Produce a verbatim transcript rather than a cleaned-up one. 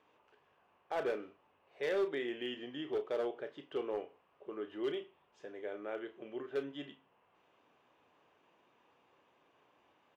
adan heewɓe e leydi ndi ko karaw kaccittono kono joni Sénégal naaɓe ko mburu tan jiɗi